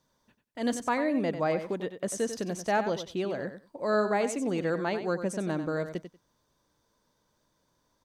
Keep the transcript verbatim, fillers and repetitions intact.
An aspiring midwife would assist an established healer, or a rising leader might work as a member of the